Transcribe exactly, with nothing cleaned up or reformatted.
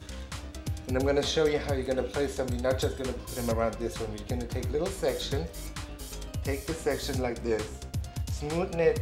And I'm going to show you how you're going to place them. You're not just going to put them around this one. You're going to take little section, take the section like this, smoothen it